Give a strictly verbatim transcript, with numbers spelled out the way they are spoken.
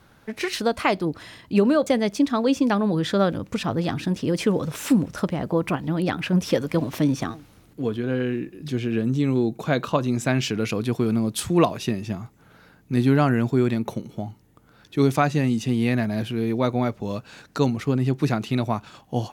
支持的态度有没有？现在经常微信当中我会收到不少的养生帖，尤其是我的父母特别爱给我转这种养生帖子跟我分享。我觉得就是人进入快靠近三十的时候就会有那个初老现象，那就让人会有点恐慌，就会发现以前爷爷奶奶是外公外婆跟我们说那些不想听的话，哦，